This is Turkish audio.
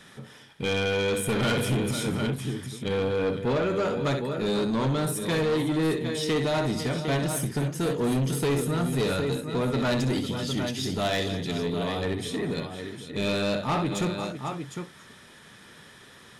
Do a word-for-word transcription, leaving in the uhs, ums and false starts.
Ee, sever diye düşünüyorum. Ee, bu arada bak e, No Man's Sky ile ilgili bir şey daha diyeceğim. Bence sıkıntı oyuncu sayısından ziyade. Bu arada bence de iki kişi, üç kişi daha eğlenceli olur. Ayrı bir şey de. Ee, abi çok abi çok